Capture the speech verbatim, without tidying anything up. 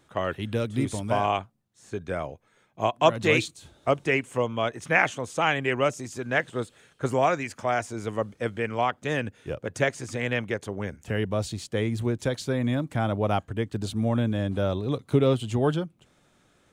card. He dug deep on Spa that. Sidel. Uh, update update from uh, it's National Signing Day. Rusty sitting next to us because a lot of these classes have, have been locked in, yep. but Texas A and M gets a win. Terry Bussey stays with Texas A and M, kind of what I predicted this morning. And uh, look, kudos to Georgia.